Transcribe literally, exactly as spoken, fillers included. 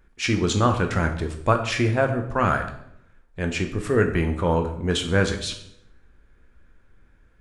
She was not attractive, but she had her pride, and she preferred being called Miss Vezzis.